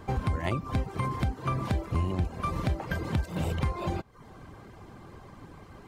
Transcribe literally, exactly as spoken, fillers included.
right? Mm.